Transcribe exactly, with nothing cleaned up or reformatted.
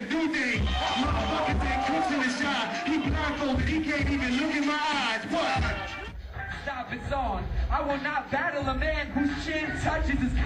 D-Day, motherfucker said Cooks in the shot. He blindfolded, he can't even look in my eyes. What? Stop, it's on. I will not battle a man whose chin touches his